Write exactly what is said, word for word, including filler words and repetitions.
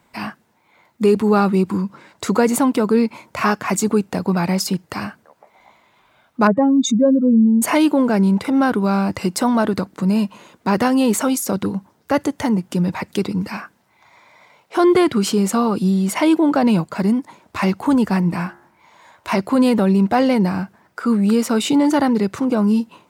내부와 외부 두 가지 성격을 다 가지고 있다고 말할 수 있다. 마당 주변으로 있는 사이 공간인 툇마루와 대청마루 덕분에 마당에 서 있어도 따뜻한 느낌을 받게 된다. 현대 도시에서 이 사이 공간의 역할은 발코니가 한다. 발코니에 널린 빨래나 그 위에서 쉬는 사람들의 풍경이